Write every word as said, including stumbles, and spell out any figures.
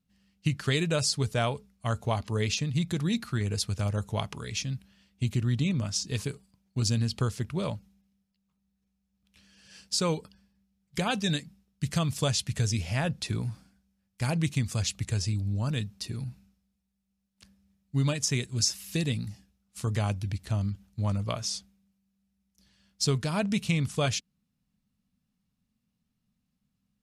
He created us without our cooperation. He could recreate us without our cooperation. He could redeem us if it was in his perfect will. So God didn't become flesh because he had to. God became flesh because he wanted to. We might say it was fitting for God to become one of us. So God became flesh